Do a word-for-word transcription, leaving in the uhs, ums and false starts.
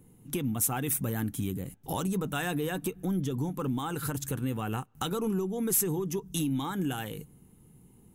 के मसारिफ बयान किए गए और ये बताया गया कि उन जगहों पर माल खर्च करने वाला अगर उन लोगों में से हो जो ईमान लाए